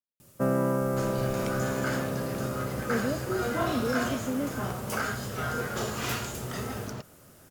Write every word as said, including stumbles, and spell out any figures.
我觉得